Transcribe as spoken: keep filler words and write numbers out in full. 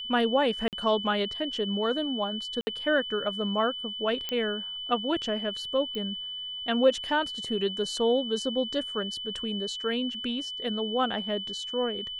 My wife had called my attention more than once to the character of the mark of white hair, of which I have spoken, and which constituted the sole visible difference between the strange beast and the one I had destroyed.